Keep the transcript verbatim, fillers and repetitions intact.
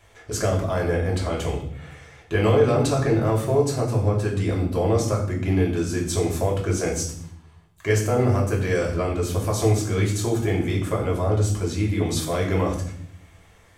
Es gab eine Enthaltung. Der neue Landtag in Erfurt hatte heute die am Donnerstag beginnende Sitzung fortgesetzt. Gestern hatte der Landesverfassungsgerichtshof den Weg für eine Wahl des Präsidiums freigemacht.